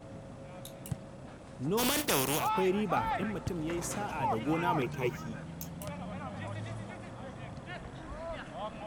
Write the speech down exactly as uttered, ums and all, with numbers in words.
Noman dauro akwai riba in mutum ya yi sa'a da gona mai taki.